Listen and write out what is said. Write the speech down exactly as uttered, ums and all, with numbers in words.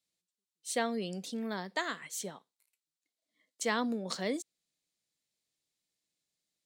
湘云听了大笑。贾母很